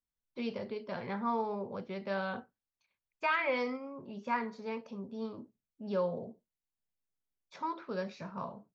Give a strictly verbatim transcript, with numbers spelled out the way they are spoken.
对的，对的。然后我觉得家人与家人之间肯定有冲突的时候，